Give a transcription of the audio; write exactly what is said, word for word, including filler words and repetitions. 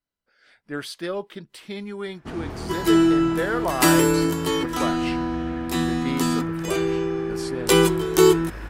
They're still continuing to exhibit in their lives the flesh, the deeds of the flesh, the sins.